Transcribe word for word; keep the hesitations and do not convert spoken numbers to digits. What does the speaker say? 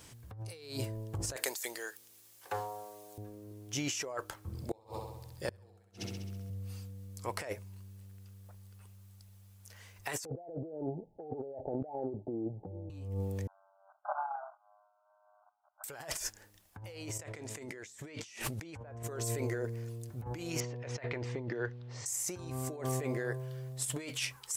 A, second finger, G sharp, okay. And so that again, all the way up and down would be D, flat, A, second finger, switch, B flat first finger, B second finger, C fourth finger, switch,